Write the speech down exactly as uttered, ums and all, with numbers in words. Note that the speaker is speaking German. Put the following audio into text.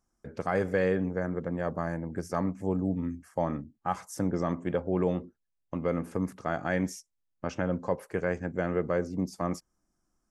Mit drei Wellen wären wir dann ja bei einem Gesamtvolumen von achtzehn Gesamtwiederholungen und bei einem fünf drei eins, mal schnell im Kopf gerechnet, wären wir bei siebenundzwanzig